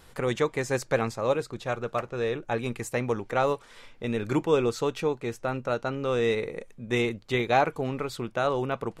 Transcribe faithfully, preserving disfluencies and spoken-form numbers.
Creo yo que es esperanzador escuchar de parte de él, alguien que está involucrado en el grupo de los ocho que están tratando de, de llegar con un resultado, una propuesta